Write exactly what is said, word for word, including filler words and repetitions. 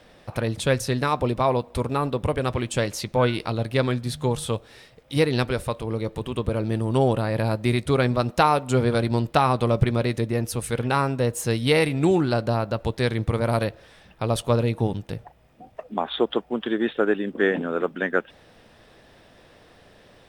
Tra il Chelsea e il Napoli, Paolo, tornando proprio a Napoli-Chelsea, poi allarghiamo il discorso. Ieri il Napoli ha fatto quello che ha potuto per almeno un'ora, era addirittura in vantaggio, aveva rimontato la prima rete di Enzo Fernandez. Ieri nulla da, da poter rimproverare alla squadra di Conte. Ma sotto il punto di vista dell'impegno, dell'abnegazione